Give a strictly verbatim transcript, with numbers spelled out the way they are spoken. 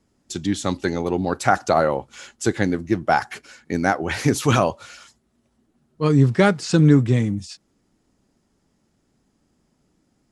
to do something a little more tactile to kind of give back in that way as well. Well, you've got some new games.